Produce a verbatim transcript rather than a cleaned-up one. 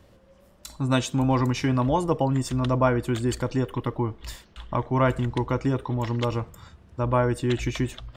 Значит, мы можем еще и на мост дополнительно добавить вот здесь котлетку такую. Аккуратненькую котлетку. Можем даже добавить ее чуть-чуть